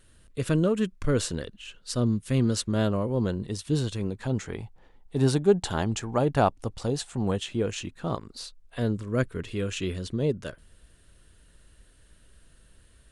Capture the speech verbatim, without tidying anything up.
If a noted personage, some famous man or woman, is visiting the country, it is a good time to write up the place from which he or she comes, and the record he or she has made there.